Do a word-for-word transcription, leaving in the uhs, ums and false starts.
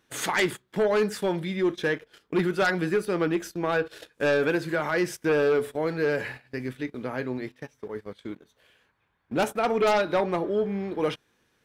Five Points vom Videocheck. Und ich würde sagen, wir sehen uns dann beim nächsten Mal, äh, wenn es wieder heißt, äh, Freunde der gepflegten Unterhaltung, ich teste euch was Schönes. Lasst ein Abo da, Daumen nach oben oder